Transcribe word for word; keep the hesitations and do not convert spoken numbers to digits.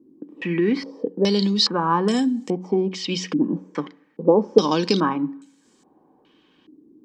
Flüsse auswählen, beziehungsweise Gewässer. Wasser allgemein.